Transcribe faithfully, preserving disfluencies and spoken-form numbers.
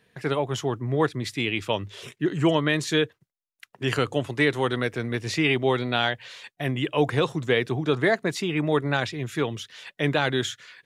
maakte er ook een soort moordmysterie van. J- jonge mensen die geconfronteerd worden met een, met een seriemoordenaar en die ook heel goed weten hoe dat werkt met seriemoordenaars in films. En daar dus